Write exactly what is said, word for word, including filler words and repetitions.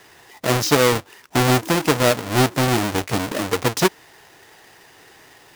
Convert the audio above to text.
And so when we think about weeping and the, and the particular